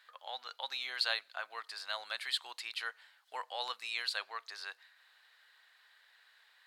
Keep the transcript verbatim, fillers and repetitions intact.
all the all the years I, I worked as an elementary school teacher, or all of the years I worked as a